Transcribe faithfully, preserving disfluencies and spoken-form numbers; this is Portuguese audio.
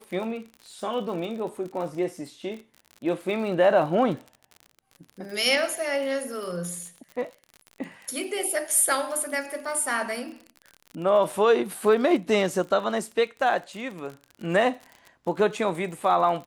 filme, só no domingo eu fui conseguir assistir, e o filme ainda era ruim. Meu Senhor Jesus. Que decepção você deve ter passado, hein? Não, foi, foi meio tenso. Eu tava na expectativa, né? Porque eu tinha ouvido falar um